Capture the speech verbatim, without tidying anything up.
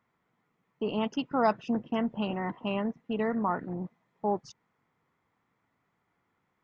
The anti-corruption campaigner Hans-Peter Martin holds